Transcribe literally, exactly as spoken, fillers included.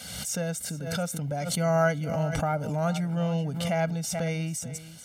Access to the custom backyard, your own private laundry room with cabinet space and